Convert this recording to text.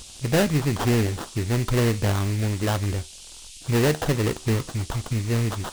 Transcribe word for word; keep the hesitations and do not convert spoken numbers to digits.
The bird was azure, with one clear down and one lavender, and a red coverlet built from patterned roses.